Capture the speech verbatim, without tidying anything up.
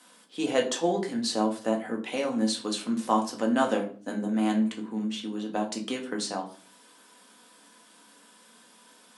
He had told himself that her paleness was from thoughts of another than the man to whom she was about to give herself.